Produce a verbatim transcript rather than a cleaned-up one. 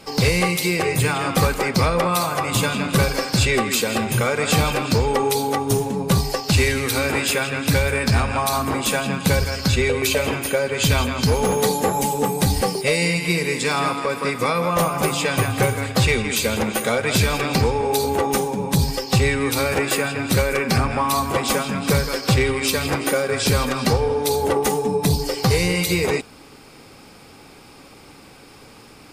हे Girijapati Bhavani Shankar Shiv Shankar Shambho Shiv Hari Shankar Namami Shankar Shiv Shankar Shambho हे Girijapati Bhavani Shankar Shiv Shankar Shambho Shiv Hari Shankar Namami Shankar Shiv Shankar Shambho हे Giri